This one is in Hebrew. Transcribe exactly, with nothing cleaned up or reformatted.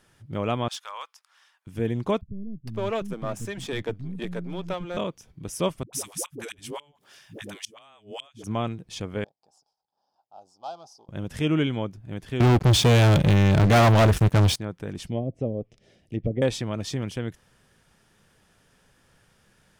מעולם ההשקעות, ולנקוט פעולות ומעשים שיקדמו אותם לעלות. בסוף, בסוף, בסוף, כדי לשמור את המשוואה, זמן שווה. אז מה הם עשו? הם התחילו ללמוד, הם התחילו, כמו שהגר אמרה לפני כמה שניות, לשמוע הצעות, להיפגש עם אנשים, אנשי מקצוע.